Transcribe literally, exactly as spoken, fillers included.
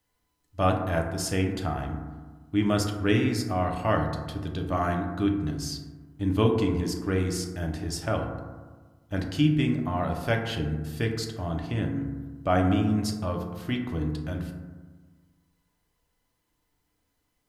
But at the same time, we must raise our heart to the divine goodness, invoking His grace and His help, and keeping our affection fixed on Him by means of frequent and